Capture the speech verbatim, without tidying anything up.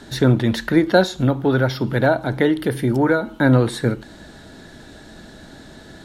Les inscripcions inscrites no podrà superar aquell que figura en el certamen.